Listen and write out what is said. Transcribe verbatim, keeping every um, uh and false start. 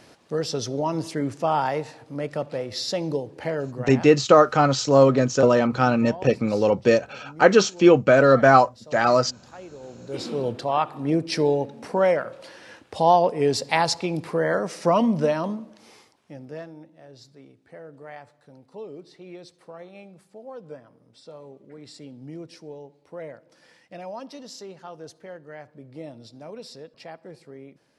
Verses one through five make up a single paragraph. They did start kind of slow against L A. I'm kind of nitpicking a little bit. I just feel better about Dallas. This little talk, mutual prayer. Paul is asking prayer from them, and then as the paragraph concludes, he is praying for them. So we see mutual prayer. And I want you to see how this paragraph begins. Notice it, chapter three.